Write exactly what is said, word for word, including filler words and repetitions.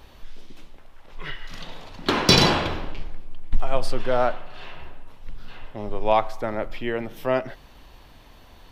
I also got one of the locks done up here in the front.